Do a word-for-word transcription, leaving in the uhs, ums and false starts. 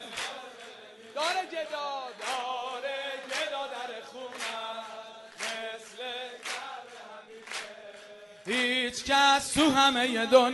داره جدا داره جدا در خونم مثل هیچ کس تو همه دنیا